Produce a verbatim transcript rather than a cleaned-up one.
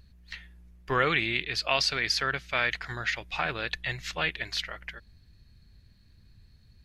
Brody is also a certified commercial pilot and flight instructor.